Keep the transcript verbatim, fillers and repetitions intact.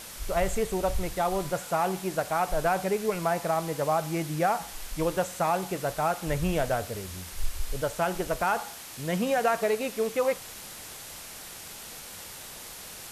तो ऐसी सूरत में क्या वो दस साल की ज़कात अदा करेगी? उलमाए किराम ने जवाब ये दिया कि वो दस साल की ज़कात नहीं अदा करेगी, वो दस साल की ज़कात नहीं अदा करेगी, क्योंकि वो एक